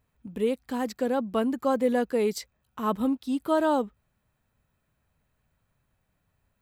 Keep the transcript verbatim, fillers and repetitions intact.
Brake काज करब बन्द कऽ देलक अछि। आब हम की करब?